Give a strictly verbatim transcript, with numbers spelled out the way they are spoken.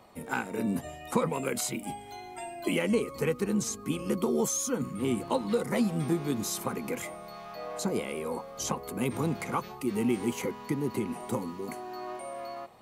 Æren, får man vel si. Jeg leter etter en spilledåse i alle regnbuens farger, sa jeg og satte meg på en krakk i det lille kjøkkenet til Tolvor.